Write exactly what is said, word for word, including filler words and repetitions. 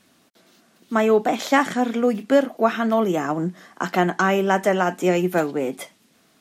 Mae o bellach ar lwybr gwahanol iawn ac yn ailadeiladu ei fywyd.